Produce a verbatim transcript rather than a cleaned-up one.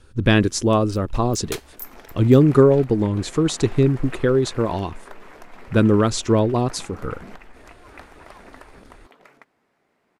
The bandit's laws are positive. A young girl belongs first to him who carries her off. Then the rest draw lots for her.